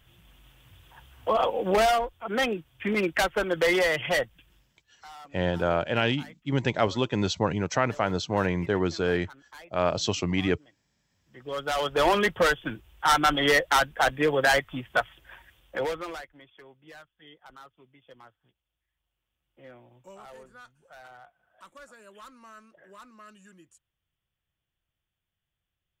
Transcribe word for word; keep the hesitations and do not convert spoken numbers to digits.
Well, well, I mean, to me, customer be ahead. And uh, and I even think I was looking this morning, you know, trying to find this morning. There was a uh, a social media. Because I was the only person, and I mean, I, I deal with I T stuff. It wasn't like me, she'll be a free, and also be shemasi. You know, oh, I was. Uh, I quite say a one man, one man unit.